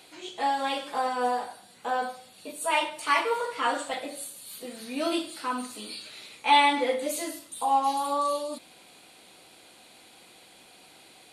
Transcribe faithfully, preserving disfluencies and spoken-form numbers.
uh, like uh, uh, it's like type of a couch, but it's really comfy. And this is all